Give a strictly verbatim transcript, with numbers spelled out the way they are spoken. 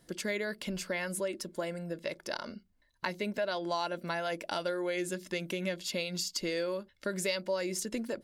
perpetrator can translate to blaming the victim. I think that a lot of my like other ways of thinking have changed too. For example, I used to think that